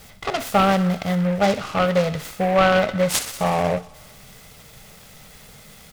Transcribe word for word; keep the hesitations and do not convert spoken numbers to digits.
kind of fun and lighthearted for this fall.